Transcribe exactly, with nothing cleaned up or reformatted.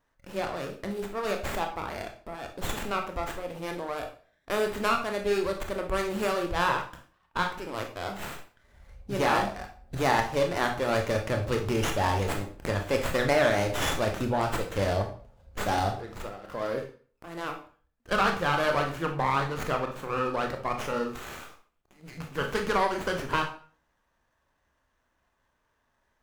can't wait. And he's really upset by it, but it's just not the best way to handle it. And it's not going to be what's going to bring Haley back, acting like this. You yeah, know? Yeah, him acting like a complete douchebag isn't going to fix their marriage like he wants it to. So. Exactly. I know. And I get it, like, if your mind is going through, like, a bunch of... You're thinking all these things, you have...